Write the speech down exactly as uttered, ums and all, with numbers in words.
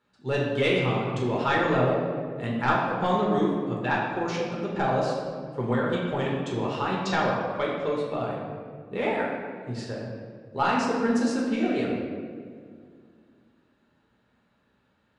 Led Gihon to a higher level, and out upon the roof of that portion of the palace, from where he pointed to a high tower quite close by. "There," he said, "lies the Princess of Helium."